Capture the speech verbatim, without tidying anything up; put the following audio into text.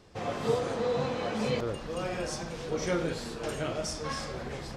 Evet. Kolay gelsin. Hoş geldiniz. Nasılsınız?